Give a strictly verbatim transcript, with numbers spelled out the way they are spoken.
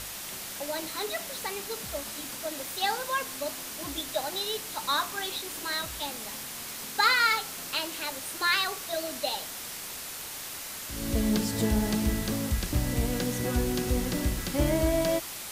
one hundred percent of the proceeds from the sale of our book will be donated to Operation Smile Canada. Bye, and have a smile-filled day. There's joy, there's wonder.